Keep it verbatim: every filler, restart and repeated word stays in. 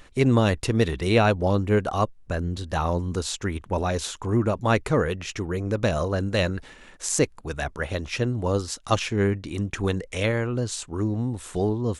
In my timidity, I wandered up and down the street while I screwed up my courage to ring the bell, and then, sick with apprehension, was ushered into an airless room full of